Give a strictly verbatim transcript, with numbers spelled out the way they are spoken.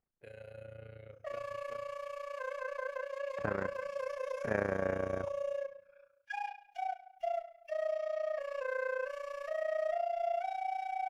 آه... تمام. آه...